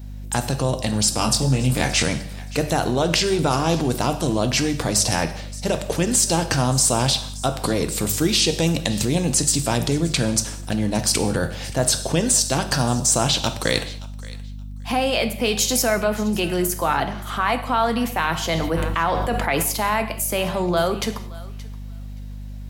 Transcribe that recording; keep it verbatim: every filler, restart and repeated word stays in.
Ethical and responsible manufacturing. Get that luxury vibe without the luxury price tag. Hit up quince.com slash upgrade for free shipping and three sixty-five day returns on your next order. That's quince.com slash upgrade. Hey, it's Paige DeSorbo from Giggly Squad. High quality fashion without the price tag. Say hello to